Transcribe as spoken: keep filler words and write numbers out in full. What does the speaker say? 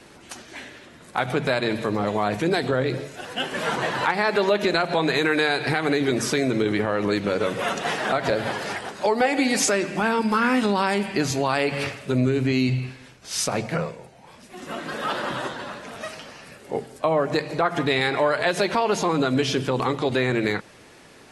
I put that in for my wife. Isn't that great? I had to look it up on the internet. Haven't even seen the movie hardly, but um, okay. Or maybe you say, well, my life is like the movie Psycho. or or D- Doctor Dan, or as they called us on the mission field, Uncle Dan and Aunt.